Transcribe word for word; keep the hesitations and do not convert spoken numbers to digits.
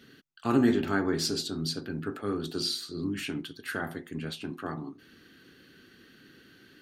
Automated highway systems have been proposed as a solution to the traffic congestion problem.